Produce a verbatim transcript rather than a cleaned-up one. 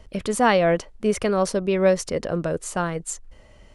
If desired, these can also be roasted on both sides.